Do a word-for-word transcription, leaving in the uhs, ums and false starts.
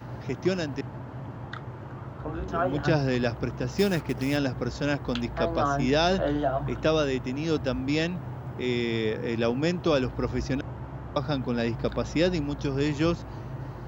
gestión ante muchas de las prestaciones que tenían las personas con discapacidad. Estaba detenido también eh, el aumento a los profesionales que trabajan con la discapacidad, y muchos de ellos